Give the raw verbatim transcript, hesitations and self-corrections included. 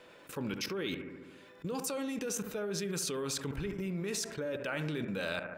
from the tree. Not only does the Therizinosaurus completely miss Claire dangling there,